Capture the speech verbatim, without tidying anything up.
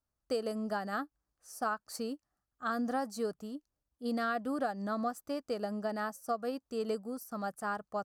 तेलङ्गाना, साक्षी, आन्ध्र ज्योति, इनाडू र नमस्ते तेलङ्गाना सबै तेलुगु समाचार पत्रहरू हुन्।